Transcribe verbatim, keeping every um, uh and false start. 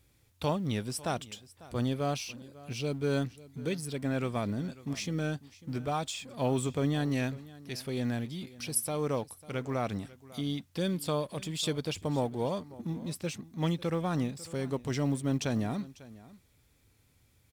To nie wystarczy, ponieważ żeby być zregenerowanym, musimy dbać o uzupełnianie tej swojej energii przez cały rok, regularnie. I tym, co oczywiście by też pomogło, jest też monitorowanie swojego poziomu zmęczenia